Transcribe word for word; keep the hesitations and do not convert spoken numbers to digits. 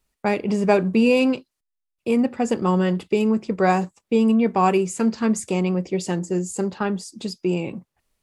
right? It is about being in the present moment, being with your breath, being in your body, sometimes scanning with your senses, sometimes just being.